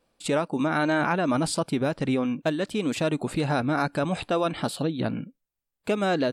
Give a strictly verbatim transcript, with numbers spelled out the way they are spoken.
الاشتراك معنا على منصة باتريون التي نشارك فيها معك محتوى حصريا. كما لا